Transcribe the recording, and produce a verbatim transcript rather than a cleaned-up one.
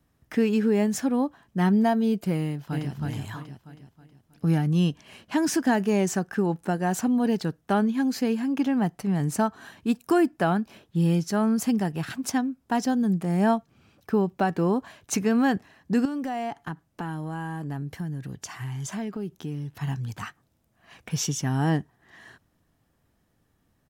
그 이후엔 서로 남남이 돼버렸네요. 우연히 향수 가게에서 그 오빠가 선물해줬던 향수의 향기를 맡으면서 잊고 있던 예전 생각에 한참 빠졌는데요. 그 오빠도 지금은 누군가의 아빠와 남편으로 잘 살고 있길 바랍니다. 그 시절